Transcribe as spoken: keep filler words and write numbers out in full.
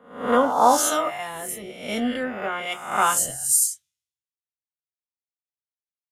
known also as an endergonic process.